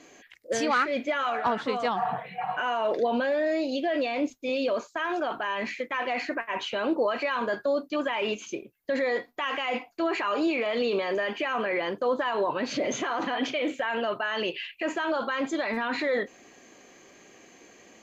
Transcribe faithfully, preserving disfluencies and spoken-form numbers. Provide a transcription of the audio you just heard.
齐娃、呃、睡觉，然后哦睡觉。呃，我们一个年级有三个班，是大概是把全国这样的都丢在一起，就是大概多少亿人里面的这样的人都在我们学校的这三个班里，这三个班基本上是